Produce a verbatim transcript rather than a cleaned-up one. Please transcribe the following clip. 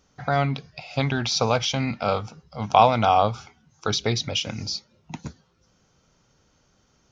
Background hindered selection of Volynov for space missions.